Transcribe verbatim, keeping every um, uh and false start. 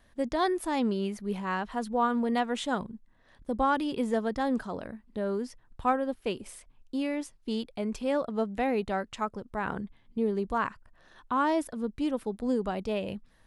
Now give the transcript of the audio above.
The dun Siamese we have has one when never shown. The body is of a dun color, nose, part of the face, ears, feet, and tail of a very dark chocolate brown, nearly black, eyes of a beautiful blue by day,